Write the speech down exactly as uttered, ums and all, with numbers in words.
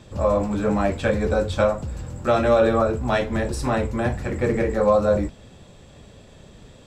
uh, मुझे mic चाहिए था अच्छा, पुराने वाले माइक में इस माइक में खर खर करके आवाज़ आ रही थी।